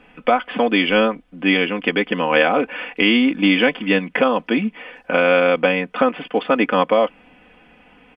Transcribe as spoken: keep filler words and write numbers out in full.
parc sont des gens des régions de Québec et Montréal. Et les gens qui viennent camper, euh, ben trente-six pour cent des campeurs